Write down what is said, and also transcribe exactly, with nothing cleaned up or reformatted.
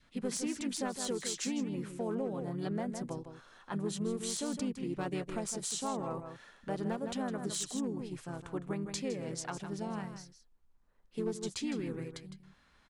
He perceived himself so extremely forlorn and lamentable, and was moved so deeply by the oppressive sorrow, that another turn of the screw, he felt, would wring tears out of his eyes. He was deteriorating.